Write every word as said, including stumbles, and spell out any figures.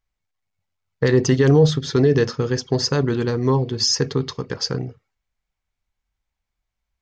Elle est également soupçonnée d'être responsable de la mort de sept autres personnes.